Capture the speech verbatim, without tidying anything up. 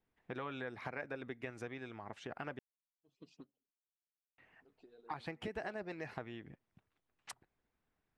اللي هو الحراق ده اللي بالجنزبيل اللي معرفش إيه. انا بي... اوكي يلا يا عشان كده انا بن حبيبي.